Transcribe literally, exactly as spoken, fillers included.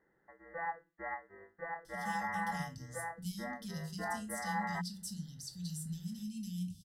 Cake and Candice. Then get a fifteen stem bunch of tulips for just nine ninety-nine.